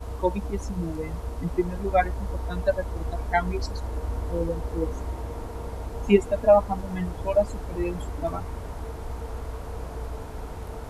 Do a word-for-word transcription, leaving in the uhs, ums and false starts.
COVID diecinueve. En primer lugar, es importante reportar cambios a su protocolo de empresa. Si está trabajando menos horas o perdiendo su trabajo.